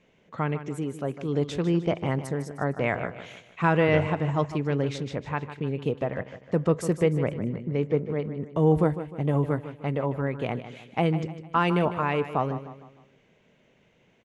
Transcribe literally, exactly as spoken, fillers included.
chronic disease. Like literally the answers are there. How to yeah. have a healthy relationship, how to communicate better. The books have been written. They've been written over and over and over again. And I know I've fallen